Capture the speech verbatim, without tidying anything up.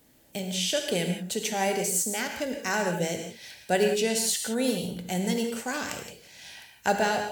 and shook him to try to snap him out of it, but he just screamed, and then he cried. About